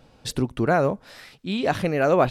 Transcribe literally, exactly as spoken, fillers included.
estructurado y ha generado